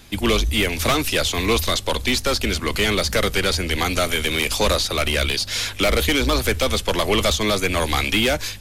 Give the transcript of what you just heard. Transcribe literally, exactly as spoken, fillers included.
Y en Francia son los transportistas quienes bloquean las carreteras en demanda de, de mejoras salariales. Las regiones más afectadas por la huelga son las de Normandía,